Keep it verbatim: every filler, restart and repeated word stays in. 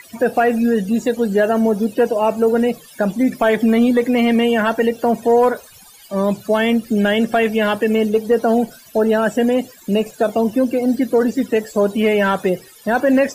पे five USD से कुछ ज़्यादा मौजूद थे, तो आप लोगों ने कंप्लीट फाइव नहीं लिखने हैं। मैं यहाँ पे लिखता हूँ फोर पॉइंट नाइन फाइव, यहाँ पे मैं लिख देता हूँ और यहाँ से मैं नेक्स्ट करता हूँ, क्योंकि इनकी थोड़ी सी टेक्स्ट होती है यहाँ पे। यहाँ पे नेक्स्ट